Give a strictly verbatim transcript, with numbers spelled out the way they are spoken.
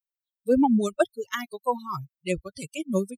với mong muốn bất cứ ai có câu hỏi đều có thể kết nối với